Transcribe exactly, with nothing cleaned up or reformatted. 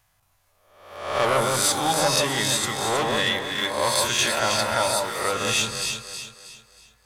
However, the school continues to coordinate with Oxfordshire County Council for admissions.